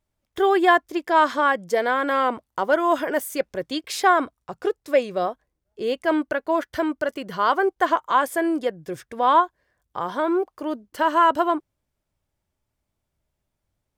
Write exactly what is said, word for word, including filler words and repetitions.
मेट्रोयात्रिकाः जनानाम् अवरोहणस्य प्रतीक्षाम् अकृत्वैव एकं प्रकोष्ठं प्रति धावन्तः आसन् यत् दृष्ट्वा अहं क्रुद्धः अभवम्।